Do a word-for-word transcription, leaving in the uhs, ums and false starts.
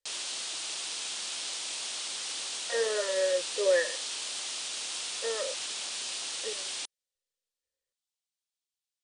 嗯，对，嗯嗯。